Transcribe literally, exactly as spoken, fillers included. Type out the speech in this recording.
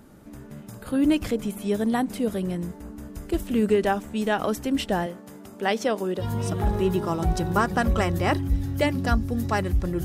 Grüne kritisieren Land Thüringen. Geflügel darf wieder aus dem Stall. Bleicheröde. Seperti di kolong jembatan Klender dan kampung padat penduduk